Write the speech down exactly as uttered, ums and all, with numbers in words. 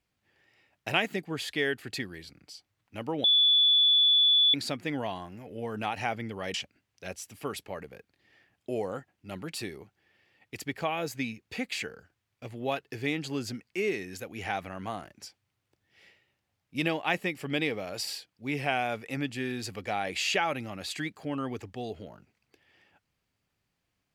And I think we're scared for two reasons. Number one, doing something wrong or not having the right. That's the first part of it. Or number two, it's because the picture of what evangelism is that we have in our minds. You know, I think for many of us, we have images of a guy shouting on a street corner with a bullhorn.